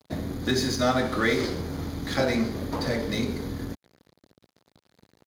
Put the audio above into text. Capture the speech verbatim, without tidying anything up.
This is not a great cutting technique.